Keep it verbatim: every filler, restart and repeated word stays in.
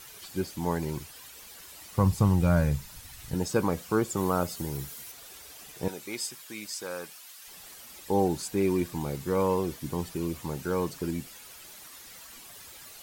this morning from some guy, and it said my first and last name, and it basically said, oh, stay away from my girl. If you don't stay away from my girl, it's gonna be